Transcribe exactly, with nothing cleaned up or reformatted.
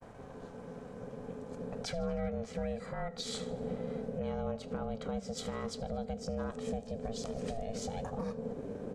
two hundred three hertz. The other one's probably twice as fast, but look, it's not fifty percent per cycle.